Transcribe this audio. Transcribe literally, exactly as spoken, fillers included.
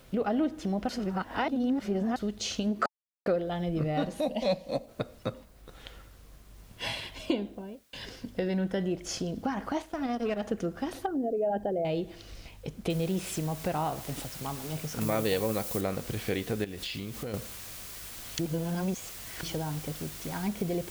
All'ultimo perso aveva Aline su cinque collane diverse. E poi è venuta a dirci: guarda, questa me l'hai regalata tu, questa me l'hai regalata lei. È tenerissimo, però ho pensato, mamma mia che sono. Ma aveva una collana preferita delle cinque? Non ha visto davanti a tutti, anche delle